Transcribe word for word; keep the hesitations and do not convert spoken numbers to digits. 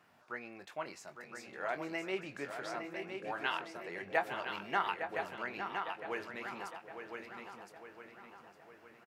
bringing the twenty-somethings here. I mean, they may be good for something or not. They are definitely not what is bringing, what is making us, what is making us.